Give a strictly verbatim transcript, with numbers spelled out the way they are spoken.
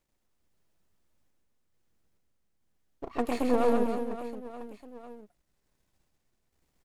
حاجة حلوة أوي.